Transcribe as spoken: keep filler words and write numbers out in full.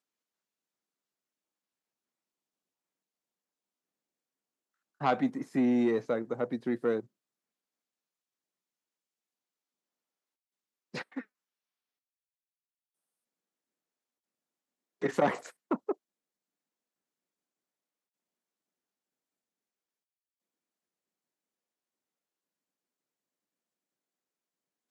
Happy, t- sí, exacto, Happy Tree Friend. Exacto.